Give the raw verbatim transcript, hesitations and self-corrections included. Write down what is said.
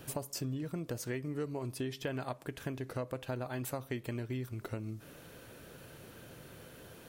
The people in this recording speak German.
Faszinierend, dass Regenwürmer und Seesterne abgetrennte Körperteile einfach regenerieren können.